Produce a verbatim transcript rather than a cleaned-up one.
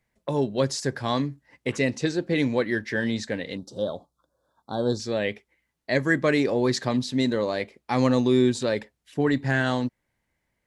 Oh, what's to come? It's anticipating what your journey is going to entail. I was like, everybody always comes to me. They're like, I want to lose like forty pounds.